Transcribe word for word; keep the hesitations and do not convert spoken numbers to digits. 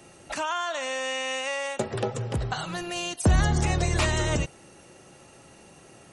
Call it. How many times can we let it?